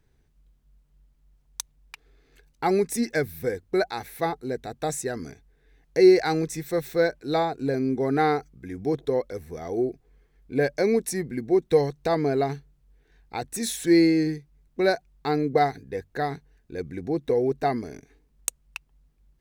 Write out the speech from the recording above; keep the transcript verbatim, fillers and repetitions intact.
Aŋuti eve kple afã le tata sia me, eye aŋuti fefe la le ŋgɔ na blibotɔ eveawo. Le eŋuti blibotɔ tame la, ati sue kple aŋgba ɖeka le blibotɔwo tame.